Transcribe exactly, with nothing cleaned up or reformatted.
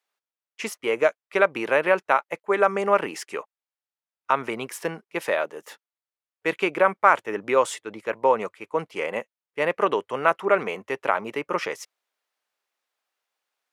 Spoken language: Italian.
Ci spiega che la birra in realtà è quella meno a rischio, am wenigsten gefährdet, perché gran parte del biossido di carbonio che contiene viene prodotto naturalmente tramite i processi